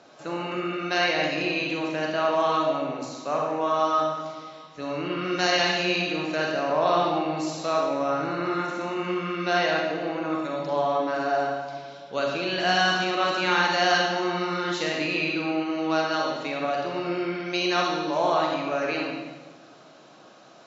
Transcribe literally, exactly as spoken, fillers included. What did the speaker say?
ثم يهيج فتراه مصفرا ثم يهيج فتراه مصفرا ثم يكون حطاما وفي الآخرة عذاب شديد ومغفرة من الله ورضوان